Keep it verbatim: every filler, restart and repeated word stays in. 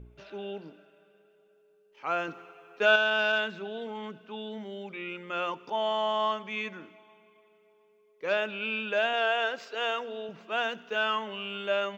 حتى زرتم المقابر كلا سوف تعلمون